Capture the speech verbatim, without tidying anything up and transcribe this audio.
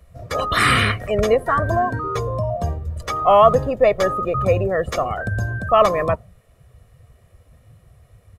In this envelope, all the key papers to get Katie her star. Follow me. I'm about